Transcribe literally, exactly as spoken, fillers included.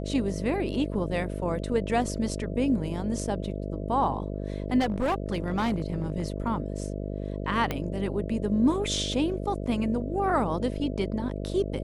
She was very equal, therefore, to address Mister Bingley on the subject of the ball, and abruptly reminded him of his promise, adding that it would be the most shameful thing in the world if he did not keep it.